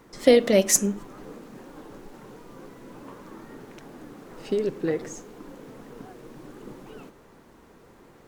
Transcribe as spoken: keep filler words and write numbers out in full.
Felplexen. Felplex.